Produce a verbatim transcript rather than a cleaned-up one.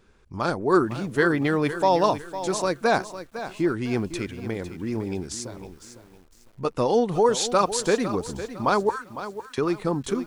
My word, he'd very nearly fall off, just like that. Here he imitated a man reeling in his saddle. But the old horse stopped steady with him, my word, till he come to.